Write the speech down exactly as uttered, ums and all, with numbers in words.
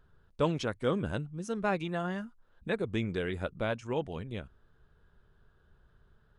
Dongjak go man, misambagi naya? Nega bing dari hat badge roboy niya.